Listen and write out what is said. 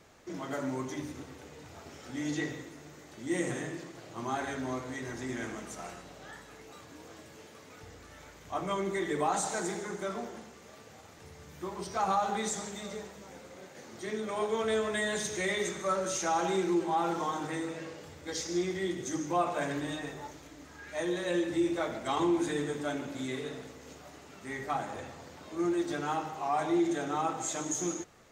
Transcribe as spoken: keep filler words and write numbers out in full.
मगर मोटी लीजिए, ये हैं हमारे मौलवी नज़ीर अहमद साहब। अब मैं उनके लिबास का जिक्र करूं तो उसका हाल भी सुन लीजिए। जिन लोगों ने उन्हें स्टेज पर शाली रूमाल बांधे, कश्मीरी जुब्बा पहने, एल एल डी का गाउन ज़ेबतन किए देखा है, उन्होंने जनाब आली जनाब शमसुल